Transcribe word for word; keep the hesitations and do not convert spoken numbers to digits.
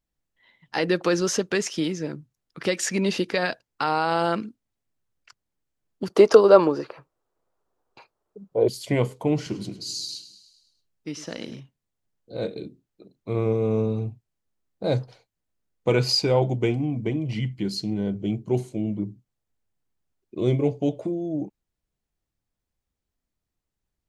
Aí depois você pesquisa o que é que significa a... o título da música. A Stream of Consciousness. Isso aí. É, ahn, é, parece ser algo bem, bem deep, assim, né? Bem profundo. Lembra um pouco.